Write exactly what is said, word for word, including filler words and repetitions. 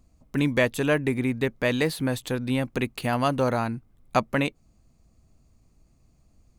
ਆਪਣੀ bachelor degree ਦੇ ਪਹਿਲੇ ਸਮੈਸਟਰ ਦੀਆਂ ਪ੍ਰੀਖਿਆਵਾਂ ਦੌਰਾਨ ਆਪਣੇ